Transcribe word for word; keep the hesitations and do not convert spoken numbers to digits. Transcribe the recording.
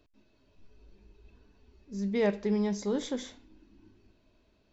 сбер ты меня слышишь